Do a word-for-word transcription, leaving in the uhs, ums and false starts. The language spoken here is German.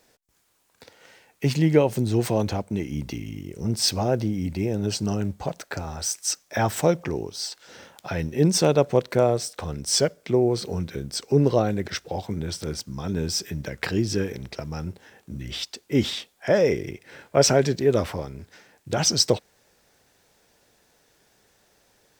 Ich liege auf dem Sofa und habe eine Idee. Und zwar die Idee eines neuen Podcasts. Erfolglos. Ein Insider-Podcast, konzeptlos und ins Unreine gesprochen ist des Mannes in der Krise, in Klammern, nicht ich. Hey, was haltet ihr davon? Das ist doch